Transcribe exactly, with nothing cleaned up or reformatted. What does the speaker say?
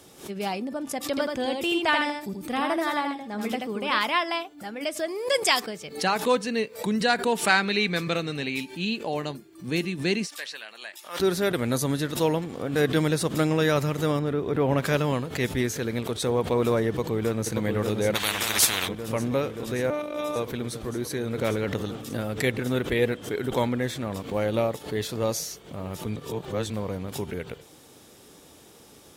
ഇന്നിപ്പം September thirteenth ആണ്, ഉത്രാട നാളാണ്. നമ്മളുടെ കൂടെ ആരാളെ? നമ്മളുടെ സ്വന്തം ചാക്കോച്ചൻ. ചാക്കോച്ചന് കുഞ്ചാക്കോ ഫാമിലി മെമ്പർ എന്ന നിലയിൽ ഈ ഓണം വെരി വെരി സ്പെഷ്യൽ ആണ് അല്ലേ? തീർച്ചയായിട്ടും. എന്നെ സംബന്ധിച്ചിടത്തോളം എന്റെ ഏറ്റവും വലിയ സ്വപ്നങ്ങൾ യാഥാർത്ഥ്യമാകുന്ന ഒരു ഒരു ഓണക്കാലമാണ് കെ പി എസ് സി അല്ലെങ്കിൽ കൊച്ചവ പൗലോ അയ്യപ്പ കോയിലോ എന്ന സിനിമയിലൂടെ ഉദയ ഫണ്ട് ഉദയ ഫിലിംസ് പ്രൊഡ്യൂസ് ചെയ്യുന്ന കാലഘട്ടത്തിൽ കേട്ടിരുന്ന ഒരു പേര്, ഒരു കോമ്പിനേഷനാണ് വയലാർ, യേശുദാസ്, കുഞ്ചാക്കോ എന്ന് പറയുന്ന കൂട്ടുകെട്ട്.